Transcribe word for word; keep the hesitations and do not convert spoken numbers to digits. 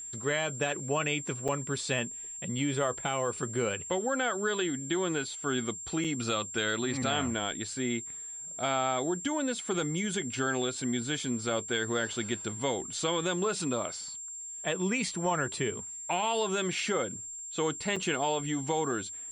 grab that one-eighth of one percent and use our power for good. But we're not really doing this for the plebes out there. At least no. I'm not. You see, uh, we're doing this for the music journalists and musicians out there who actually get to vote. Some of them listen to us. At least one or two. All of them should. So attention, all of you voters.